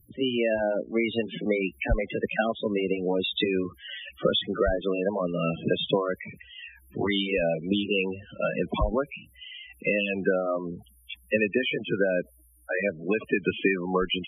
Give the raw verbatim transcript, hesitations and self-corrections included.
the uh, reason for me coming to the council meeting was to first congratulate him on the historic re-meeting uh, uh, in public. And um, in addition to that, I have lifted the state of emergency